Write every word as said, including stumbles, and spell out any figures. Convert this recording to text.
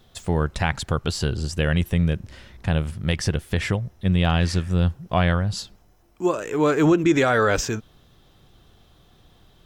for tax purposes? Is there anything that kind of makes it official in the eyes of the I R S? Well, well, it wouldn't be the I R S. It,